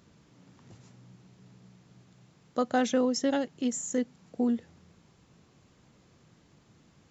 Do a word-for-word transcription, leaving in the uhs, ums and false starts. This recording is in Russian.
покажи озеро иссык куль